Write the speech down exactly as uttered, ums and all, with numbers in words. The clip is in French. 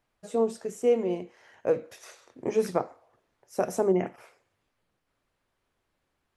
ce que c'est, mais heu, je sais pas, ça ça m'énerve.